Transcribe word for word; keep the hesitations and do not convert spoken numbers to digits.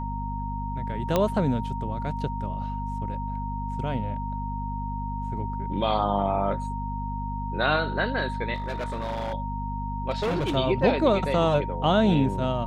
なんか板わさびのちょっと分かっちゃったわ、それ。辛いね。すごく。まあ、な、なんなんですかね。なんかその、まあ正直逃げたいは逃げたいんですけど。僕はさ、安易にさ、